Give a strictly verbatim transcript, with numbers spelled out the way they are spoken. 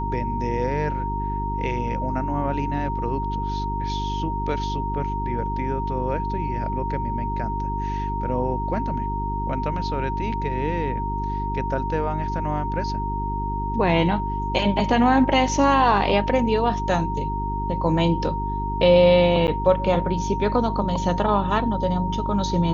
vender eh, una nueva línea de productos. Es súper, súper divertido todo esto y es algo que a mí me encanta. Pero cuéntame, cuéntame sobre ti, ¿qué, qué tal te va en esta nueva empresa? Bueno, en esta nueva empresa he aprendido bastante, te comento, eh, porque al principio cuando comencé a trabajar no tenía mucho conocimiento